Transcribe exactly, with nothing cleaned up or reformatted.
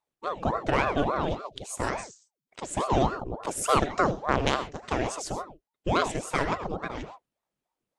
Lo contrario, quizás, que sea que cierto humano que a veces un necesario humano.